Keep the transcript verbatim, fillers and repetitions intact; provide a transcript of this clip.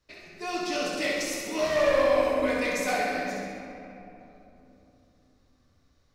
They'll just explode with excitement.